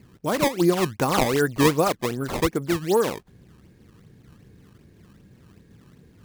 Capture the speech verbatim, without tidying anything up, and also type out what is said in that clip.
Why don't we all die or give up when we're sick of this world?